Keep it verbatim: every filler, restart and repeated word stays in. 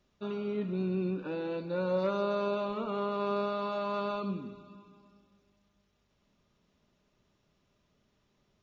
الْأَنَامِ